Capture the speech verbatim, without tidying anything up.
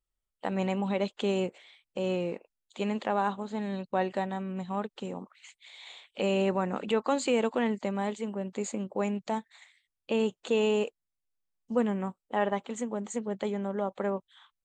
También hay mujeres que eh, tienen trabajos en el cual ganan mejor que hombres. Eh, bueno, yo considero con el tema del cincuenta y cincuenta eh, que, bueno, no, la verdad es que el cincuenta y cincuenta yo no lo apruebo